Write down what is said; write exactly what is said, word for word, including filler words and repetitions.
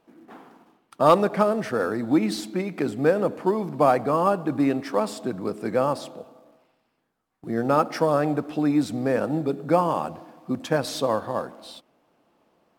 On the contrary, we speak as men approved by God to be entrusted with the gospel. We are not trying to please men, but God, who tests our hearts.